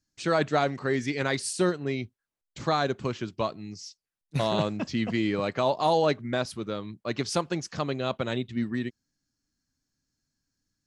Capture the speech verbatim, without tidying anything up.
sure I drive him crazy, and I certainly try to push his buttons on T V. Like I'll, I'll like mess with him. Like if something's coming up and I need to be reading